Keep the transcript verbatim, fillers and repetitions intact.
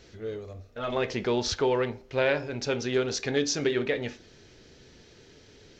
agree with him. An unlikely goal-scoring player in terms of Jonas Knudsen, but you were getting your